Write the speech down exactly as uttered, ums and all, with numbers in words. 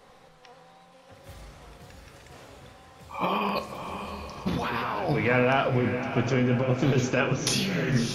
Wow! We got it out we, between the both of us. That was huge.